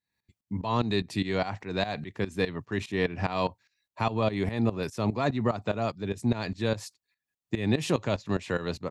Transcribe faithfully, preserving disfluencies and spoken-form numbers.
bonded to you after that because they've appreciated how how well you handled it. So I'm glad you brought that up, that it's not just the initial customer service, but